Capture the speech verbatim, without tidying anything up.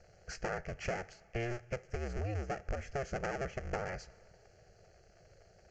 stack of chips, and it's these wings that push their survivorship dice.